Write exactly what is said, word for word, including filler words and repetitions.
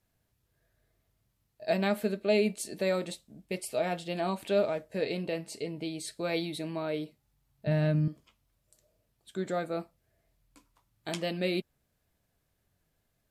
And now for the blades, they are just bits that I added in after. I put indents in the square using my um, screwdriver, and then made